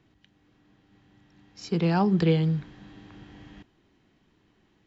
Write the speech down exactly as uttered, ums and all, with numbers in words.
сериал дрянь